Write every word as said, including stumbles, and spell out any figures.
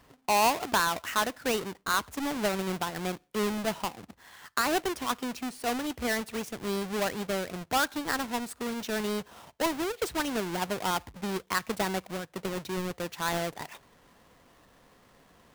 all about how to create an optimal learning environment in the home. I have been talking to so many parents recently who are either embarking on a homeschooling journey or really just wanting to level up the academic work that they are doing with their child at home.